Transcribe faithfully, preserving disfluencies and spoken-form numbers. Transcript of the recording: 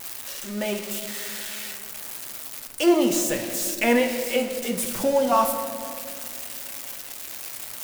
make any sense. And it, it it's pulling off